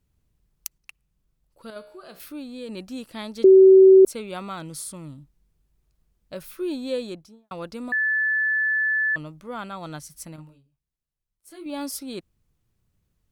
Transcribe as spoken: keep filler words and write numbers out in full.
Kwaku Afriye ne di kan je tewiama no sun. Afriye ye din a wode ma no bra na wona setenemu. Tewia nso ye